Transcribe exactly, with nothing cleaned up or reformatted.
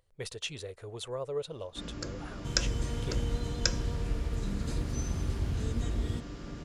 Mister Cheesacre was rather at a loss to know how he should begin.